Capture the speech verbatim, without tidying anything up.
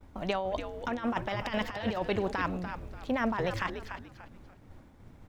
เดี๋ยวเอานามบัตรไปแล้วกันนะคะแล้วเดี๋ยวไปดูตามที่นามบัตรเลยค่ะ